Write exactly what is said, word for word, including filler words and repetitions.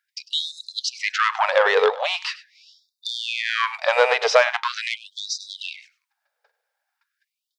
So if you drop one every other week, you, and then they decided to build a new